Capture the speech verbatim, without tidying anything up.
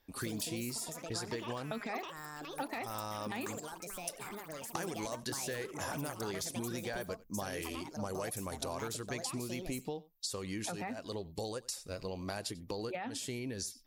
Cream cheese is a big one. Okay. Okay. Um, nice. I would love to say, I'm not really a smoothie I would guy, love to say, I'm not really a smoothie guy, but my my wife and my daughters are big smoothie people. So usually okay. that little bullet, that little magic bullet yeah. machine is